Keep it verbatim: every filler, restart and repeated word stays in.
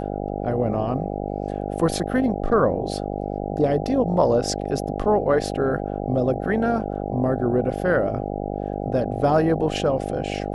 I went on. For secreting pearls, the ideal mollusk is the pearl oyster Meleagrina margaritifera, that valuable shellfish.